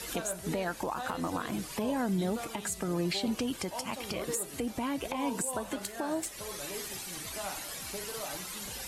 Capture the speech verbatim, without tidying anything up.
It's their guac on the line. They are milk expiration date detectives. They bag eggs like the twelve...